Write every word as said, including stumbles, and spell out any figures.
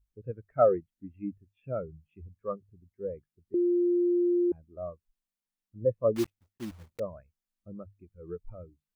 Whatever courage Brigitte had shown, she had drunk to the dregs the bitter mad love. Unless I wished to see her die, I must give her repose.